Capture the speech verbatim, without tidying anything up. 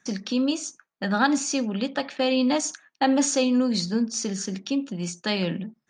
aselkim-is, dɣa nessiwel i Takfarinas, amasay n ugezdu n tsenselkimt deg Stayel.